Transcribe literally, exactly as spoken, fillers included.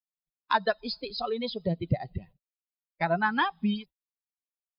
Adab istiqsal ini sudah tidak ada. Karena Nabi